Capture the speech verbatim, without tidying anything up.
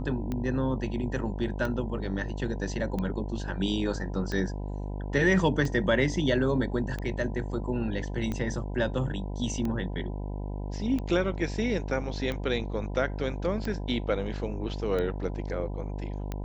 te, ya no te quiero interrumpir tanto porque me has dicho que te vas a ir a comer con tus amigos, entonces te dejo, pues, ¿te parece? Y ya luego me cuentas qué tal te fue con la experiencia de esos platos riquísimos del Perú. Sí, claro que sí, estamos siempre en contacto entonces y para mí fue un gusto haber platicado contigo.